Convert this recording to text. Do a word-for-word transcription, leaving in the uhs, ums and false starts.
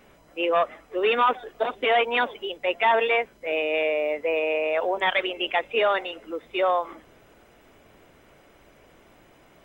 Digo, tuvimos doce años impecables de, de una reivindicación, inclusión,